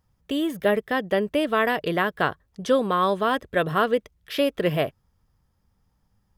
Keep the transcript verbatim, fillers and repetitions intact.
तीसगढ़ का दंतेवाड़ा इलाका जो माओवाद प्रभावित क्षेत्र है।